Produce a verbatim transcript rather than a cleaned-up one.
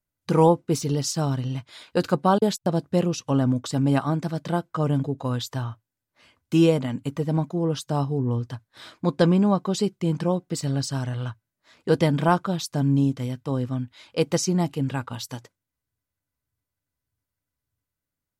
trooppisille saarille, jotka paljastavat perusolemuksemme ja antavat rakkauden kukoistaa. Tiedän, että tämä kuulostaa hullulta, mutta minua kosittiin trooppisella saarella, joten rakastan niitä ja toivon, että sinäkin rakastat.